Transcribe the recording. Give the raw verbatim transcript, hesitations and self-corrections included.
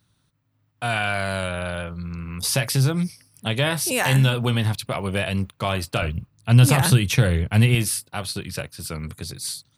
um, sexism, I guess, yeah. in that women have to put up with it and guys don't. And that's yeah. absolutely true. And it is absolutely sexism because it's